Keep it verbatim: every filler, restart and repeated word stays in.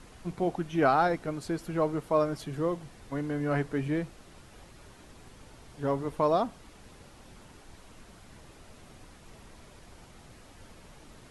um pouco de Aika, não sei se tu já ouviu falar nesse jogo, um MMORPG. Já ouviu falar?